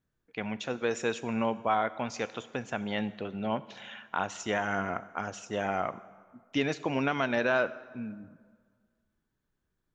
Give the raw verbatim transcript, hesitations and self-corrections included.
que muchas veces uno va con ciertos pensamientos, ¿no? Hacia, hacia, tienes como una manera mm,